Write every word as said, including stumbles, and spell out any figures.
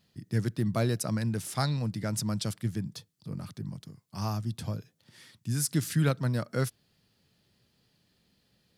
der wird den Ball jetzt am Ende fangen und die ganze Mannschaft gewinnt. So nach dem Motto, ah, wie toll. Dieses Gefühl hat man ja öfter